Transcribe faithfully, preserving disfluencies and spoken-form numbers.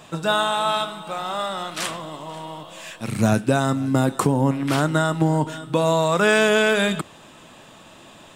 ردم مکن منمو باره